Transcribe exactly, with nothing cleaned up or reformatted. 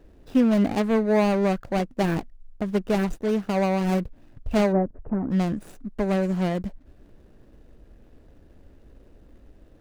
human ever wore a look like that of the ghastly, hollow-eyed, pale-lipped countenance below the hood.